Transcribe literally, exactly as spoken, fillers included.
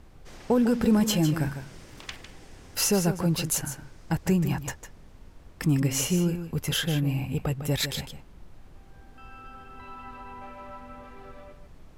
Ольга Примаченко. Все закончится, а ты нет. Книга силы, утешения и поддержки.